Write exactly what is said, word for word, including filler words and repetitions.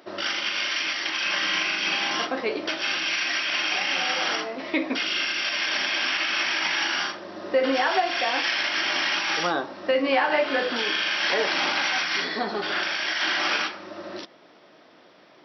Vergeet. C'est né avec, hein? Comment? C'est né avec le tout.